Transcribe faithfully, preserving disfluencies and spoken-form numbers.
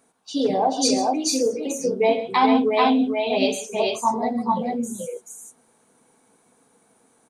Here, here, chickpeas, red and grain maize were common meals.